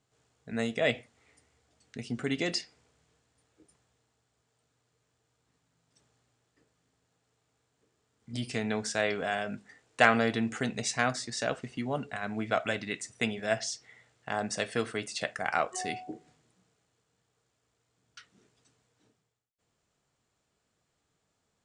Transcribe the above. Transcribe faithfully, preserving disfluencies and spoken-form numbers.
And there you go. Looking pretty good. You can also um, download and print this house yourself if you want. Um, we've uploaded it to Thingiverse, um, so feel free to check that out too.